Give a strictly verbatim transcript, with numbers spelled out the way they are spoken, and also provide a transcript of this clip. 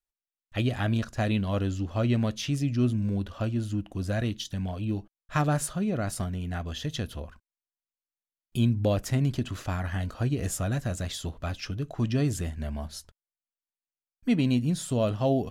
اگه عمیق‌ترین آرزوهای ما چیزی جز مودهای زودگذر اجتماعی و هوس‌های رسانه‌ای نباشه چطور؟ این باطنی که تو فرهنگ‌های اصالت ازش صحبت شده کجای ذهن ماست؟ می‌بینید این سوال‌ها و